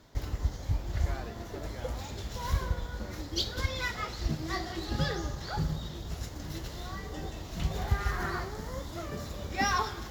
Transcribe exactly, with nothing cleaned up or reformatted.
Cara, isso é legal.